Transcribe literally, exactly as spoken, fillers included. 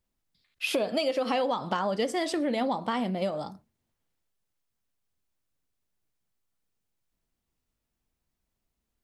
是那个时候还有网吧，我觉得现在是不是连网吧也没有了？